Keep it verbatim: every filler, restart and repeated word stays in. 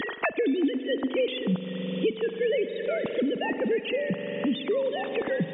After his hesitation, he took her late skirt from the back of her chair and strolled after her.